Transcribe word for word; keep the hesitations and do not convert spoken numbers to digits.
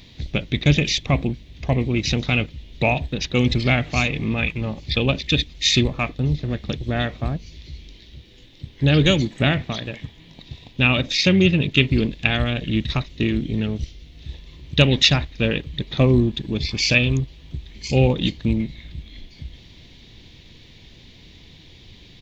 but because it's probably probably some kind of bot that's going to verify, it might not. So let's just see what happens if I click verify. And there we go, we've verified it. Now if for some reason it gives you an error, you'd have to, you know, double check that the code was the same, or you can